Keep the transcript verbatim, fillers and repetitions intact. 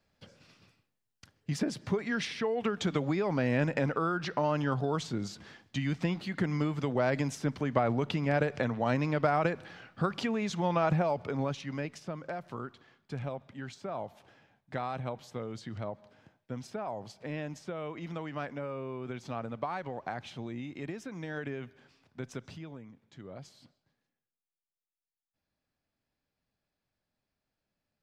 He says, put your shoulder to the wheel, man, and urge on your horses. Do you think you can move the wagon simply by looking at it and whining about it? Hercules will not help unless you make some effort to help yourself. God helps those who help themselves. And so even though we might know that it's not in the Bible, actually, it is a narrative that's appealing to us.